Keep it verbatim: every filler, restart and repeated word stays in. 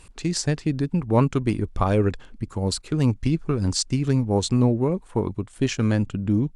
T said he didn't want to be a pirate because killing people and stealing was no work for a good fisherman to do,